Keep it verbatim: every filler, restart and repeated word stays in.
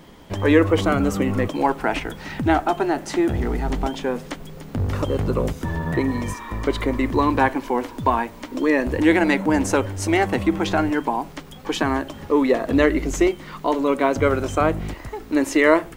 Or you're to push down on this one, you'd make more pressure. Now, up in that tube here, we have a bunch of cutted little thingies, which can be blown back and forth by wind, and you're gonna make wind. So, Samantha, if you push down on your ball, push down on it, oh yeah, and there you can see all the little guys go over to the side, and then Sierra,